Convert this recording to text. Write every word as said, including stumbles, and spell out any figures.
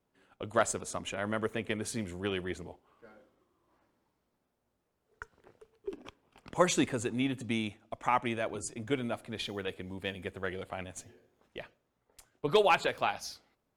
aggressive assumption. I remember thinking this seems really reasonable. Got it. Partially because it needed to be a property that was in good enough condition where they could move in and get the regular financing. Yeah. But go watch that class.